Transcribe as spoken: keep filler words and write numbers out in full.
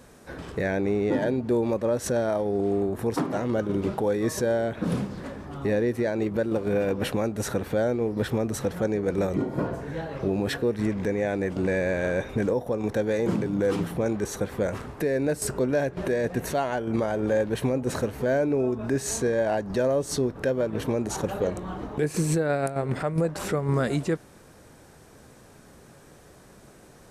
يعني عنده مدرسة أو فرصة عمل كويسة يا ريت يعني يبلغ الباشمهندس خرفان والباشمهندس خرفان يبلغنا. ومشكور جدا يعني للأخوة المتابعين للباشمهندس خرفان. الناس كلها تتفاعل مع الباشمهندس خرفان وتدس على الجرس وتتابع الباشمهندس خرفان. This is uh, Muhammad from uh, Egypt.